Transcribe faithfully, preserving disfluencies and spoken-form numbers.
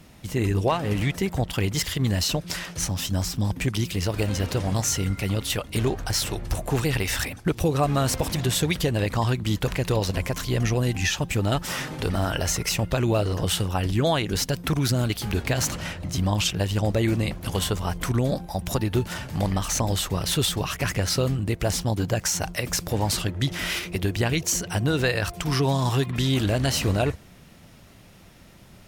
des droits et lutter contre les discriminations. Sans financement public, les organisateurs ont lancé une cagnotte sur Hello Asso pour couvrir les frais. Le programme sportif de ce week-end avec en rugby top quatorze la quatrième journée du championnat. Demain, la section paloise recevra Lyon et le Stade Toulousain, l'équipe de Castres. Dimanche, l'Aviron Bayonnais recevra Toulon. En Pro D deux, Mont-de-Marsan reçoit ce soir Carcassonne. Déplacement de Dax à Aix-Provence Rugby et de Biarritz à Nevers. Toujours en rugby, la nationale.